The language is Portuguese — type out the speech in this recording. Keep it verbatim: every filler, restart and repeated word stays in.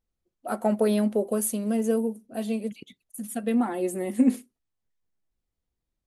acompanhei um pouco assim, mas eu, a gente, a gente precisa saber mais, né?